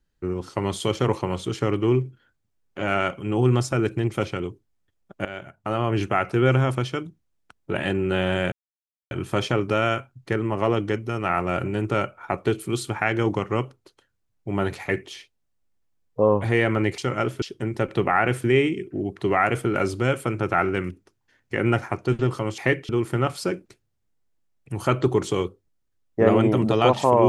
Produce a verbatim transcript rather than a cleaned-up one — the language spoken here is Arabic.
ال خمستاشر و خمستاشر دول، آه نقول مثلا الاتنين فشلوا. آه انا مش بعتبرها فشل، لان آه الفشل ده كلمة غلط جدا على ان انت حطيت فلوس في حاجة وجربت وما نجحتش. اه. هي ما نجحتش ألف، انت بتبقى عارف ليه وبتبقى عارف الاسباب، فانت اتعلمت. كأنك حطيت الخمس حيتش دول في نفسك وخدت كورسات. لو انت يعني مطلعتش بصراحة فلوس